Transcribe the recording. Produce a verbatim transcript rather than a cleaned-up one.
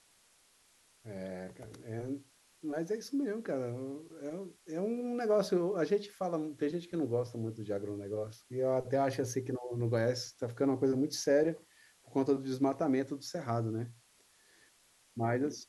É, cara, é, mas é isso mesmo, cara. É, é um negócio. A gente fala, tem gente que não gosta muito de agronegócio, e eu até acho assim que não, não conhece, está ficando uma coisa muito séria por conta do desmatamento do cerrado, né? Mas